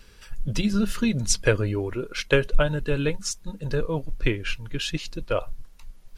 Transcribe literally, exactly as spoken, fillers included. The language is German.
Diese Friedensperiode stellt eine der längsten in der europäischen Geschichte dar.